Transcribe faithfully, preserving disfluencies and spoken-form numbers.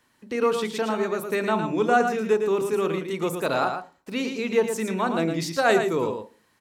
ಇಟ್ಟಿರೋ ಶಿಕ್ಷಣ ವ್ಯವಸ್ಥೆನ ಮುಲಾಜಿಲ್ದೆ ತೋರ್ಸಿರೋ ರೀತಿಗೋಸ್ಕರ ತ್ರೀ ಇಡಿಯಟ್ಸ್ ಸಿನಿಮಾ ನಂಗಿಷ್ಟ ಆಯ್ತು.